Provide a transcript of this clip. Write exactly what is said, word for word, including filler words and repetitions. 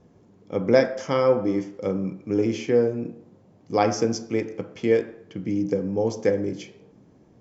a black car with a Malaysian licence plate appeared to be the most damaged